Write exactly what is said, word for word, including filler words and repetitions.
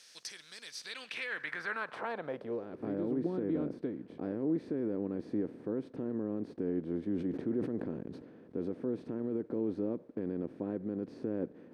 Well, ten minutes, they don't care because they're not trying to make you laugh. They I always want to be that. on stage. I always say that when I see a first-timer on stage, there's usually two different kinds. There's a first-timer that goes up, and in a five-minute set,